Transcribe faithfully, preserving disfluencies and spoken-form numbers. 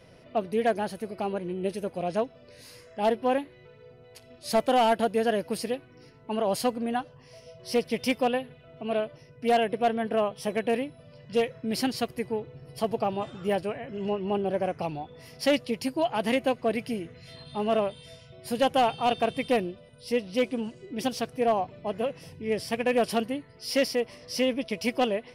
अब दुईटा गाँ साथी को काम नियोजित करा जाऊ तार सतर आठ दुई हजार एकुश आमर अशोक मीना से चिठी कले आमर पीआर डिपार्टमेंट रो सेक्रेटरी जे मिशन शक्ति को सब काम दिया जो मनरेगार काम से चिठी को आधारित करिकी आमर सुजाता आर कार्तिकेयन से जे कि मिशन शक्ति रो ये सेक्रेटरी अच्छा से से, से भी चिठी कले